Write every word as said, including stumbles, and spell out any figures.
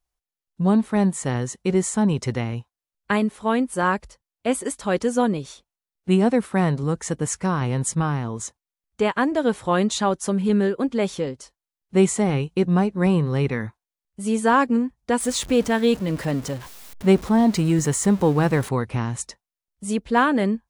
One friend says, it is sunny today. Ein Freund sagt, es ist heute sonnig. The other friend looks at the sky and smiles. Der andere Freund schaut zum Himmel und lächelt. They say, it might rain later. Sie sagen, dass es später regnen könnte. They plan to use a simple weather forecast. Sie planen,